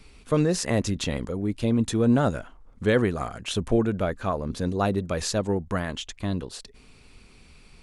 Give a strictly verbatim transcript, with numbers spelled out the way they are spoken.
From this antechamber we came into another, very large, supported by columns and lighted by several branched candlesticks.